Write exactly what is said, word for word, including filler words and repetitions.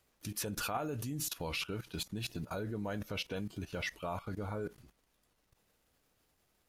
Die zentrale Dienstvorschrift ist nicht in allgemein verständlicher Sprache gehalten.